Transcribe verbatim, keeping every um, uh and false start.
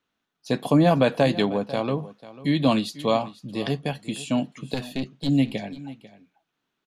Cette première bataille de Waterloo eut dans l'histoire des répercussions tout à fait inégales.